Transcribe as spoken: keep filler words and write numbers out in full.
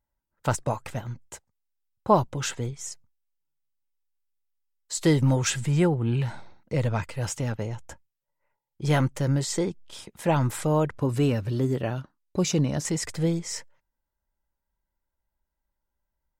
fast bakvänt, på apors vis. Styvmors viol är det vackraste jag vet. Jämte musik framförd på vevlira på kinesiskt vis.